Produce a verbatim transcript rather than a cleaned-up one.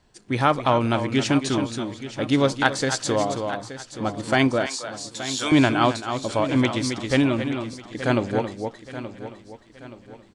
We have our navigation tool that give us access to our magnifying glass to zoom in and out of our images depending on the kind of work.